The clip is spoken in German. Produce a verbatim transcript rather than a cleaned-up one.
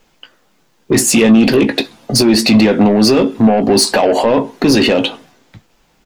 Ist sie erniedrigt, so ist die Diagnose Morbus Gaucher gesichert.